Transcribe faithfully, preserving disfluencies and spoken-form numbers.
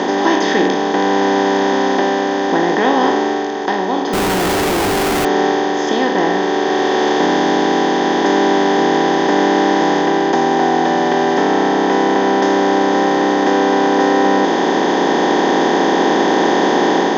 quite free. When I grow up, I want to be in a school. See you there.